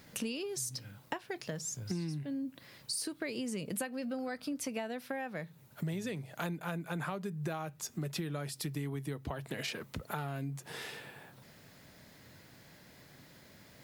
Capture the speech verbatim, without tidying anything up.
at least yeah. effortless. Yes. Mm. It's been super easy. It's like we've been working together forever. Amazing. And and and how did that materialize today with your partnership? And